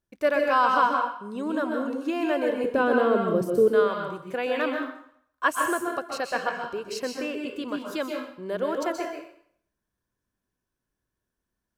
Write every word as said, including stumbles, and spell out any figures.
वितरकाः न्यूनमूल्येन निर्मितानां वस्तूनां विक्रयणम् अस्मत्पक्षतः अपेक्षन्ते इति मह्यं न रोचते।